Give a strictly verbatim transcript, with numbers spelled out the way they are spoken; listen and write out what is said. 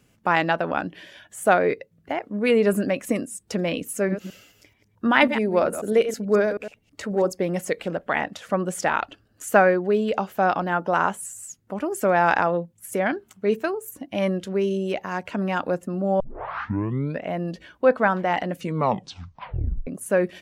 by another one. So that really doesn't make sense to me. So my view was, let's work towards being a circular brand from the start. So we offer on our glass bottles or our, our serum refills, and we are coming out with more and work around that in a few months. So